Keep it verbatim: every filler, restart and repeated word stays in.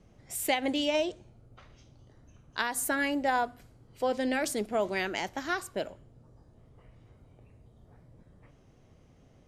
seventy-eight, I signed up for the nursing program at the hospital.